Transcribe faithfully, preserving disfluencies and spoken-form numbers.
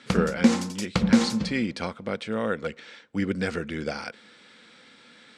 for, and you can have some tea, talk about your art. Like, we would never do that.